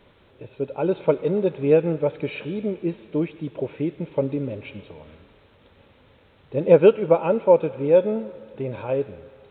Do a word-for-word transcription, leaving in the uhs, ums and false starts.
Es wird alles vollendet werden, was geschrieben ist durch die Propheten von dem Menschensohn. Denn er wird überantwortet werden den Heiden,